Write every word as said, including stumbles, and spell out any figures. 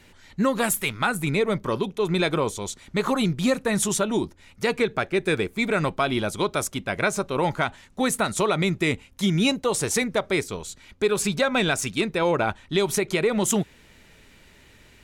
No gaste más dinero en productos milagrosos. Mejor invierta en su salud, ya que el paquete de fibra nopal y las gotas quitagrasa toronja cuestan solamente quinientos sesenta pesos. Pero si llama en la siguiente hora, le obsequiaremos un...